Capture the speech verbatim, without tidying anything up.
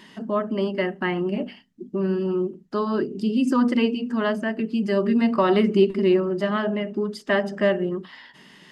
Afford नहीं कर पाएंगे। उम, तो यही सोच रही थी थोड़ा सा, क्योंकि जो भी मैं कॉलेज देख रही हूँ, जहाँ मैं पूछताछ कर रही हूँ,